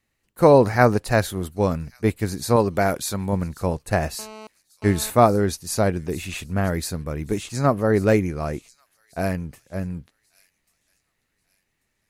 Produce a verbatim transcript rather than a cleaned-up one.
called How the Tess Was Won because it's all about some woman called Tess, whose father has decided that she should marry somebody, but she's not very ladylike, and and